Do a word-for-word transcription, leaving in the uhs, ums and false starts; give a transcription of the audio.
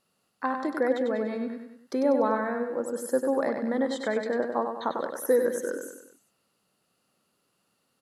After graduating, Diawara was a civil administrator of public services.